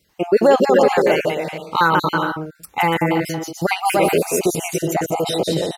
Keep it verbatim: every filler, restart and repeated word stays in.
We will do everything, um, and right way to see examination